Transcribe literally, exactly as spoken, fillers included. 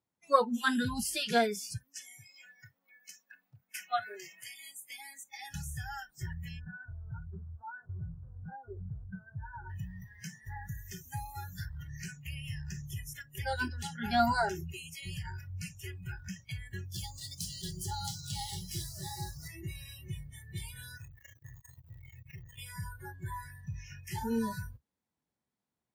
Bro, bukan dulu sih guys. Waduh. Kita akan terus berjalan. Hmm.